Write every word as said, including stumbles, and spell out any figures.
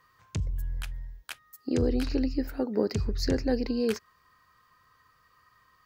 ये orange colour की frock बहुत ही खूबसूरत लग रही है।